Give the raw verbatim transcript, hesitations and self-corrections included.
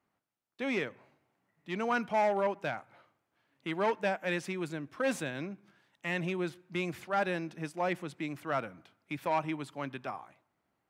Do you? Do you know when Paul wrote that? He wrote that as he was in prison and he was being threatened, his life was being threatened. He thought he was going to die.